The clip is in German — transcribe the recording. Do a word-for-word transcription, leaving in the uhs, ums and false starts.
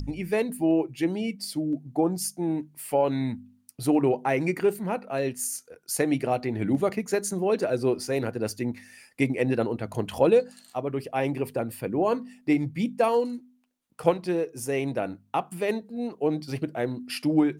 ein Event, wo Jimmy zugunsten von Solo eingegriffen hat, als Sammy gerade den Helluva-Kick setzen wollte. Also Zayn hatte das Ding gegen Ende dann unter Kontrolle, aber durch Eingriff dann verloren. Den Beatdown konnte Zayn dann abwenden und sich mit einem Stuhl